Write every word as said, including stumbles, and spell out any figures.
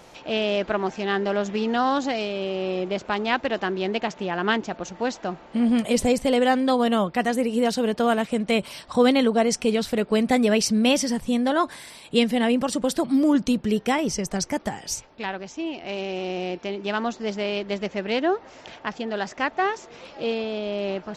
eh, promocionando los vinos eh, de España, pero también de Castilla-La Mancha, por supuesto. Uh-huh. Estáis celebrando, bueno, catas dirigidas sobre todo a la gente joven en lugares que ellos frecuentan, lleváis meses haciéndolo y en Fenavín, por supuesto, multiplicáis estas catas. Claro que sí, eh, te, llevamos desde, desde febrero haciendo las catas, eh, pues